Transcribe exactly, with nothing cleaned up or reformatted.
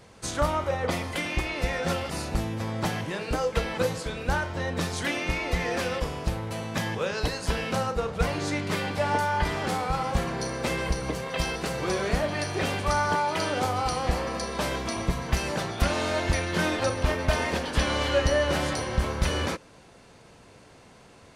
Strawberry fields, you know the place where nothing is real. Well, there's another place you can go where everything flows. Looking through the big bang tulips.